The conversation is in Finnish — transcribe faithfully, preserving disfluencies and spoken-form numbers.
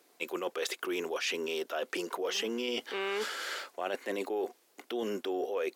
niin kuin nopeasti greenwashingia tai pinkwashingia, mm. vaan että ne niin kuin tuntuu oikein.